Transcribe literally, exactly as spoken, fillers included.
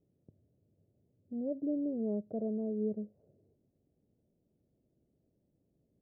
не для меня коронавирус